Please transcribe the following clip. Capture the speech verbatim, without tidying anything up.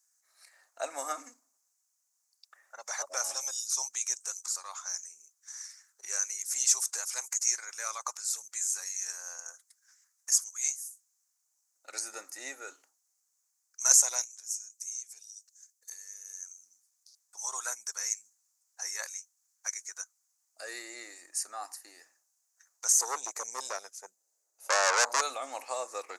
المهم انا بحب آه. افلام الزومبي جدا بصراحه، يعني يعني في شفت افلام كتير ليها علاقه بالزومبي زي آه اسمه ايه ريزيدنت ايفل مثلا، ريزيدنت ايفل، تومورو لاند باين هيقلي حاجه كده. اي سمعت فيه، بس قول لي كمل لي عن الفيلم. فرجل العمر هذا